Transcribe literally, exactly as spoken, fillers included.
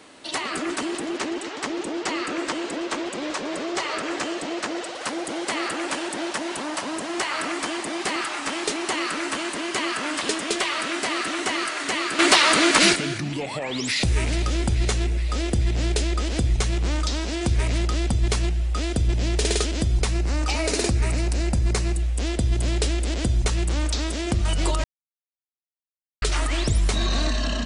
Harlem Shake.